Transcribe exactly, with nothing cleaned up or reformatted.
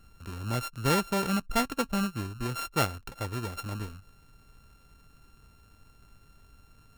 being must therefore in a practical point of view be ascribed to every rational being.